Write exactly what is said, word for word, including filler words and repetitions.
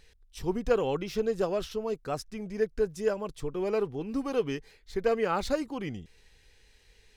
ছবিটার অডিশনে যাওয়ার সময় কাস্টিং ডিরেক্টর যে আমার ছোটবেলার বন্ধু বেরোবে সেটা আমি আশাই করিনি!